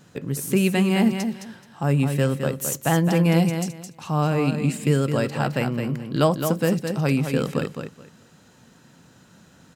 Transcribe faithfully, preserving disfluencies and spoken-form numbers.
receiving it, how you feel about spending it, how you feel about having lots of it, how you feel about